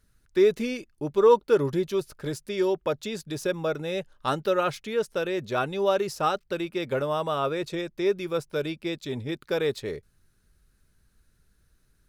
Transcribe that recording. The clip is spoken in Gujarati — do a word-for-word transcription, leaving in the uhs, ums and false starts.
તેથી, ઉપરોક્ત રૂઢિચુસ્ત ખ્રિસ્તીઓ પચ્ચીસ ડિસેમ્બરને આંતરરાષ્ટ્રીય સ્તરે જાન્યુઆરી સાત તરીકે ગણવામાં આવે છે તે દિવસ તરીકે ચિહ્નિત કરે છે.